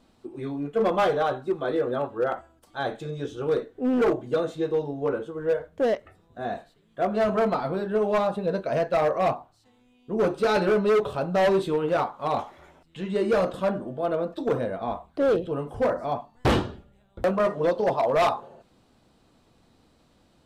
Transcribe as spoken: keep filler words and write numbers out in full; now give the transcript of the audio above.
有有这么卖的，你就买这种羊脖，哎，经济实惠，嗯、肉比羊蝎都多了，是不是？对。哎，咱们羊脖买回来之后啊，先给它改下刀啊。如果家里边没有砍刀的情况下啊，直接让摊主帮咱们剁下来啊，对，剁成块啊。羊脖骨头剁好了。